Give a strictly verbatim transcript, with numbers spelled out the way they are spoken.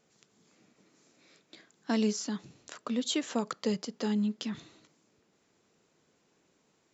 алиса включи факты о титанике